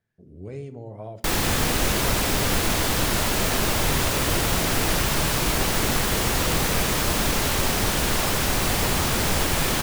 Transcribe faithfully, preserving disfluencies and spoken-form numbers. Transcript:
way more often.